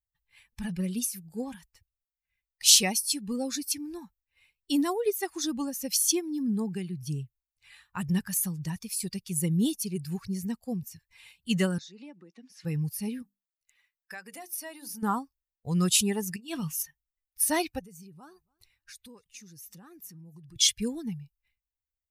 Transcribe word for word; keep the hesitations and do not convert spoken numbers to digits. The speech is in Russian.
Пробрались в город. К счастью, было уже темно, и на улицах уже было совсем немного людей. Однако солдаты все-таки заметили двух незнакомцев и доложили об этом своему царю. Когда царь узнал, он очень разгневался. Царь подозревал, что чужестранцы могут быть шпионами.